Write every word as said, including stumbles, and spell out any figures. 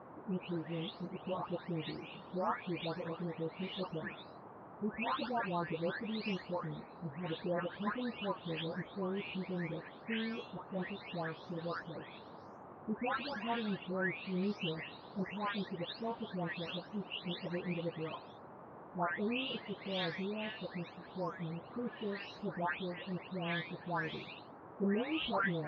Inclusion and equal opportunity. Black Sheep as an organization progress. We talk about why diversity is important and how to build a company culture where employees can bring their true, authentic selves to the workplace. We talk about how to embrace uniqueness and tap into the full potential of each and every individual. Our aim is to share ideas that can support an inclusive, productive, and caring society. The main partner